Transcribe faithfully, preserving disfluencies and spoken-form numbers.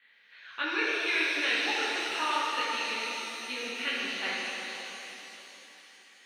I'm really curious to know, what was the path that you you intended to take?